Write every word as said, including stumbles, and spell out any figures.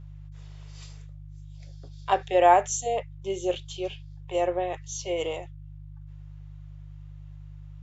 операция дезертир первая серия